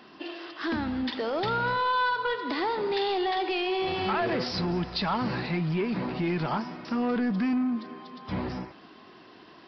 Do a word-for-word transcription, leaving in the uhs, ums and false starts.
हम तो अब ढलने लगे। अरे सोचा है ये ये रात और दिन